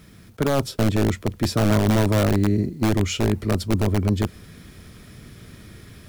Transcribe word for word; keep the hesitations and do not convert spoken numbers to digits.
prac. Będzie już podpisana umowa i, i ruszy plac budowy. Będzie